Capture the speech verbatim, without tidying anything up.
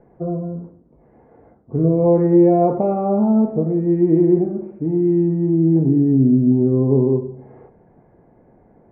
Gloria Patri et Filio